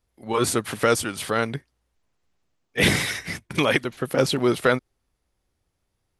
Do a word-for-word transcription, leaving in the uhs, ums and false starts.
Was the professor's friend? Like the professor was friends.